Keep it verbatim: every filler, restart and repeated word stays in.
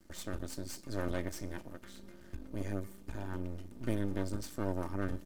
services is our legacy networks. We have um, been in business for over one hundred